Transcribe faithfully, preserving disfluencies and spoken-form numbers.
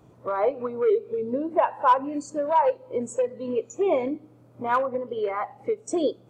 right? We, we, we move that five units to the right. Instead of being at ten, now we're going to be at fifteen.